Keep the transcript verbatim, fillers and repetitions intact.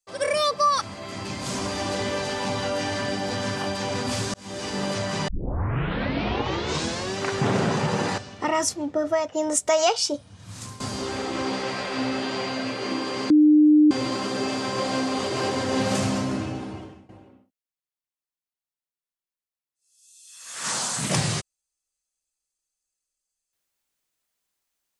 Rokok! Разве бывает не настоящий?